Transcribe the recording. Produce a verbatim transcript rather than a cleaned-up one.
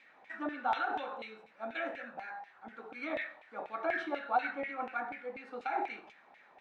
them in the other four things, embrace them back, and to create a potential qualitative and quantitative society